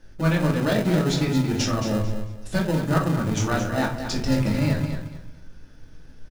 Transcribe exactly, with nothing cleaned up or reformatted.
Whenever the regulars get into trouble, the federal government is rather apt to take a hand.